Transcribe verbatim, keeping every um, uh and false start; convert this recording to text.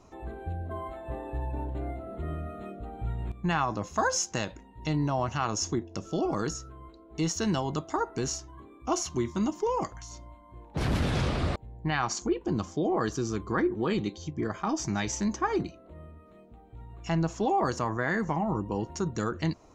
Now the first step in knowing how to sweep the floors is to know the purpose of sweeping the floors. Now sweeping the floors is a great way to keep your house nice and tidy. And the floors are very vulnerable to dirt and